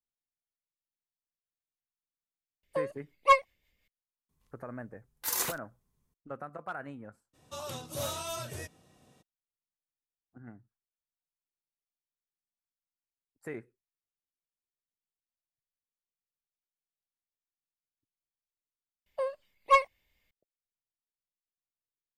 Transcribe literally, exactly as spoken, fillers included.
Sí, sí. Totalmente. Bueno, no tanto para niños. Ujú. Sí,